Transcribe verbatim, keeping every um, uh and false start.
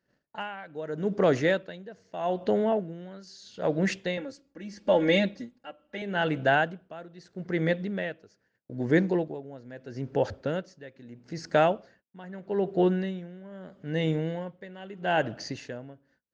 Ah, agora, no projeto ainda faltam algumas, alguns temas, principalmente a penalidade para o descumprimento de metas. O governo colocou algumas metas importantes de equilíbrio fiscal, mas não colocou nenhuma, nenhuma penalidade, o que se chama